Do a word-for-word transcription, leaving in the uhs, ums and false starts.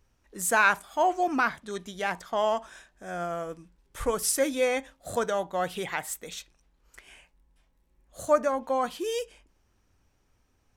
ضعف‌ها و محدودیت‌ها پروسه خودآگاهی هستش. خودآگاهی